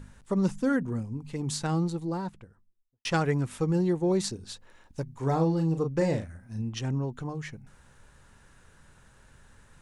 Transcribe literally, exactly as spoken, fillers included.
From the third room came sounds of laughter, shouting of familiar voices, the growling of a bear, and general commotion.